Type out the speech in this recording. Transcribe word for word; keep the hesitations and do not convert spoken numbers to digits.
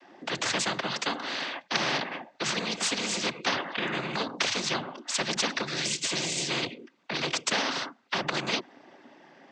de très important. Euh, vous n'utilisez pas le mot client, ça veut dire que vous utilisez lecteur, abonné.